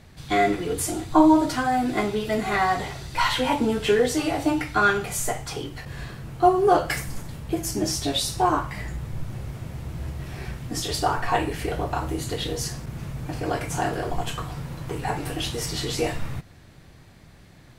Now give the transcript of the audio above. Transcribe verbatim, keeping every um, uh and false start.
And we would sing all the time, and we even had, gosh, we had New Jersey, I think, on cassette tape. Oh look, it's Mister Spock. Mister Spock, how do you feel about these dishes? I feel like it's highly illogical that you haven't finished these dishes yet.